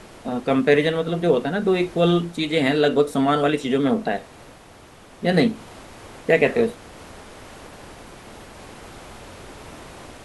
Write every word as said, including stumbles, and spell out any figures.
Comparison मतलब जो होता है ना, दो इक्वल चीजें हैं लगभग समान वाली चीजों में होता है या नहीं? क्या कहते हो?